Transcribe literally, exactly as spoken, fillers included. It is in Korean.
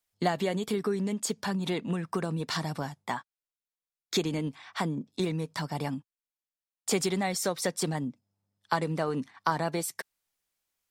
라비안이 들고 있는 지팡이를 물끄러미 바라보았다. 길이는 한 일 미터가량. 재질은 알 수 없었지만 아름다운 아라베스크